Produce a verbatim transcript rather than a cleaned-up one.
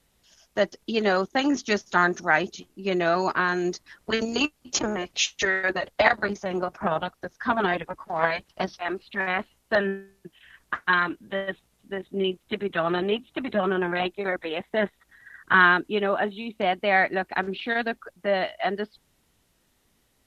that, you know, things just aren't right, you know, and we need to make sure that every single product that's coming out of a quarry is um, stressed, and um, this this needs to be done and needs to be done on a regular basis. Um, you know, as you said there, look, I'm sure the the industry